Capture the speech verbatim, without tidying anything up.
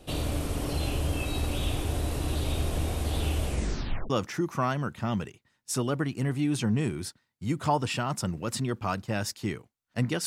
Love true crime or comedy, celebrity interviews or news, you call the shots on what's in your podcast queue. And guess